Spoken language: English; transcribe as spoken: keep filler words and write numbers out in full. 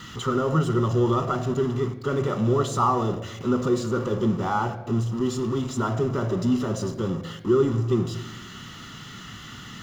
turnovers are going to hold up. I think they're going to get more solid in the places that they've been bad in recent weeks, and I think that the defense has been really the thing